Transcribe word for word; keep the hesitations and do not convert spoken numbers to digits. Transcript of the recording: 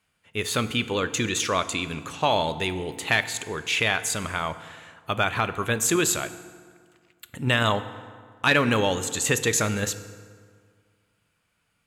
If some people are too distraught to even call, they will text or chat somehow about how to prevent suicide. Now, I don't know all the statistics on this,